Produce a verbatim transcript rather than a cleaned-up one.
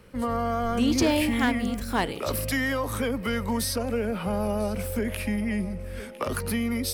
دی جی حمید خارجی. رفتی آخه بگو سر حرف کی وقتی نیست